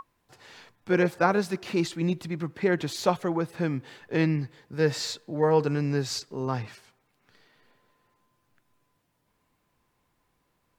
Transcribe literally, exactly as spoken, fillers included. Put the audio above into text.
But if that is the case, we need to be prepared to suffer with him in this world and in this life.